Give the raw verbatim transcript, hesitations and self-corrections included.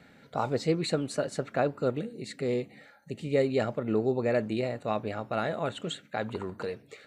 तो आप ऐसे भी सब्सक्राइब कर लें। इसके देखिए यहाँ पर लोगो वगैरह दिया है, तो आप यहाँ पर आएँ और इसको सब्सक्राइब जरूर करें।